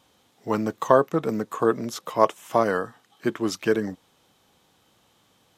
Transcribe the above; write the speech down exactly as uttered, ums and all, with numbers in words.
When the carpet and the curtains caught fire, it was getting